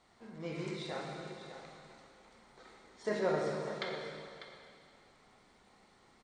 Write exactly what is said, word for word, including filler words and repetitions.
נביאים שם, ספר הזה.